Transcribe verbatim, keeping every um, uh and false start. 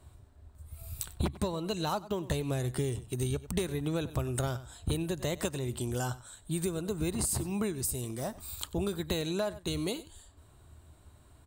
இப்போ வந்து லாக்டவுன் டைமாக இருக்குது, இதை எப்படி ரினியூவல் பண்ணுறான் எந்த தயக்கத்தில் இருக்கீங்களா? இது வந்து வெரி சிம்பிள் விஷயங்க. உங்கள்கிட்ட எல்லார்ட்டையுமே